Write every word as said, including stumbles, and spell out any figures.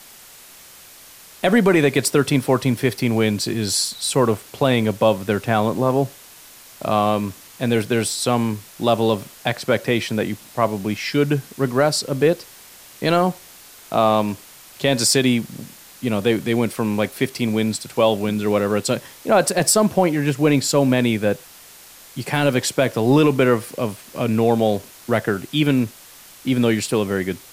everybody that gets thirteen, fourteen, fifteen wins is sort of playing above their talent level. Um, and there's there's some level of expectation that you probably should regress a bit, you know? Um, Kansas City, you know, they, they went from like fifteen wins to twelve wins or whatever. It's a, you know, it's, at some point you're just winning so many that you kind of expect a little bit of, of a normal record, even even though you're still a very good